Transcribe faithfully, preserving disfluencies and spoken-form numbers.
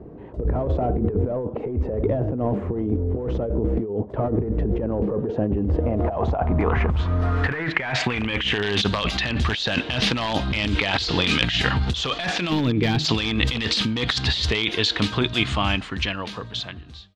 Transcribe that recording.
Kawasaki developed K-Tech ethanol-free four-cycle fuel targeted to general-purpose engines and Kawasaki dealerships. Today's gasoline mixture is about ten percent ethanol and gasoline mixture. So ethanol and gasoline in its mixed state is completely fine for general-purpose engines.